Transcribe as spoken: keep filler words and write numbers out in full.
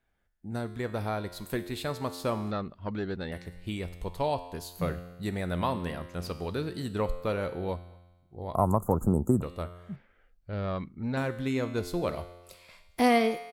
När blev det här liksom, för det känns som att sömnen har blivit en jäkligt het potatis för gemene man egentligen, så både idrottare och, och annat folk som inte idrottar. Uh, när blev det så då? Uh,